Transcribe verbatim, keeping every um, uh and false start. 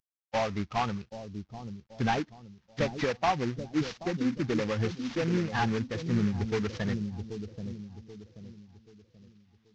or the economy. Or the economy. Tonight, Tech Chair Powell is scheduled to deliver his semi-annual testimony before the Senate. Before the Senate. Before the Senate.